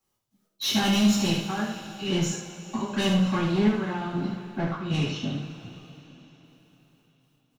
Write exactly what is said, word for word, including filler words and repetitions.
Shining State Park is open for year-round recreation.